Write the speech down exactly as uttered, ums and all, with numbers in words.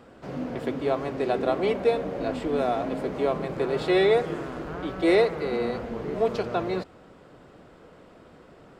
Efectivamente la tramiten, la ayuda efectivamente le llegue y que eh, muchos también